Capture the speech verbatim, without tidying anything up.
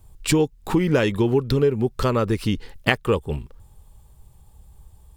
চোখ খুইলাই গোবর্ধনের মুখখানা দেখি একরকম।